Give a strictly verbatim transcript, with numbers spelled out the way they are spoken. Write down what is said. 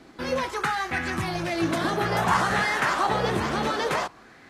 What you want, what you really, really want. I wanna, I wanna, I wanna, I wanna.